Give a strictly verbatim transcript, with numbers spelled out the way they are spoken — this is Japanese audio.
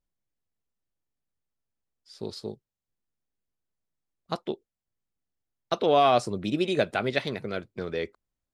そうそう。あと、あとは、そのビリビリがダメージ入んなくなるってので、